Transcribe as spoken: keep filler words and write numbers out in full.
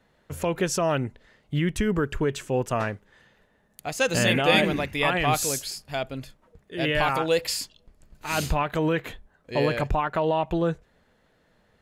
focus on YouTube or Twitch full time. I said the and same I, thing when like the apocalypse happened. Yeah. Apocalypse. Adpocalypse. Yeah. Apocalypse.